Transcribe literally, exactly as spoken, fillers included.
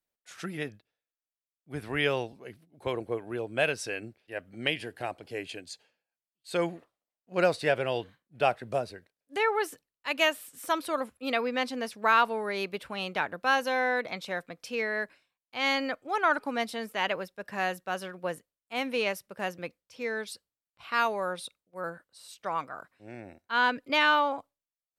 treated with real, quote unquote, real medicine, you have major complications. So what else do you have in old Doctor Buzzard? There was, I guess, some sort of, you know, we mentioned this rivalry between Doctor Buzzard and Sheriff McTeer. And one article mentions that it was because Buzzard was envious because McTeer's powers were stronger. Mm. Um, now,